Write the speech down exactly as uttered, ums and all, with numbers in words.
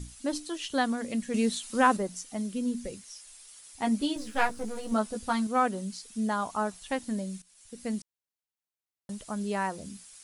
Mister Schlemmer introduced rabbits and guinea pigs, and these rapidly multiplying rodents now are threatening to conserve on the island.